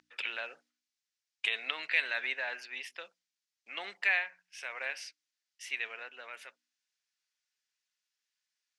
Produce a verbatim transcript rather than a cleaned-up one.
otro lado que nunca en la vida has visto, nunca sabrás si de verdad la vas a